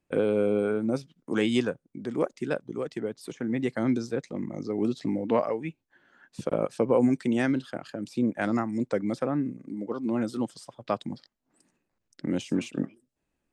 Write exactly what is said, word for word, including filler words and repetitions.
آآ ناس قليلة، دلوقتي لأ، دلوقتي بقت السوشيال ميديا كمان بالذات لمّا زوّدت الموضوع أوي، ف فبقوا ممكن يعمل خ خمسين إعلان عن منتج مثلًا، بمجرد إن هو ينزّلهم في الصفحة بتاعته مثلًا، مش مش م